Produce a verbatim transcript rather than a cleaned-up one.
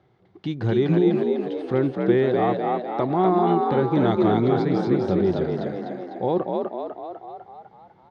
कि घरेलू फ्रंट पे आप तमाम तरह की नाकामियों से इससे दबे जाए और